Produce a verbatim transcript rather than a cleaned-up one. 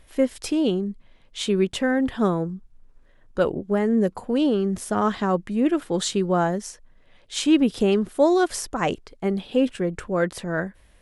fifteen, she returned home. But when the queen saw how beautiful she was, she became full of spite and hatred towards her.